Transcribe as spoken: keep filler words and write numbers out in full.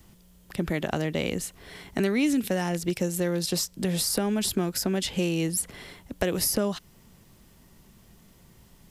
compared to other days. And the reason for that is because there was just, there's so much smoke, so much haze, but it was so